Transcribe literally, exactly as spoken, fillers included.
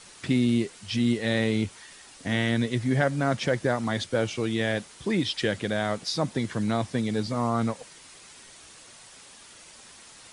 P G A. And if you have not checked out my special yet, please check it out. Something from Nothing. It is on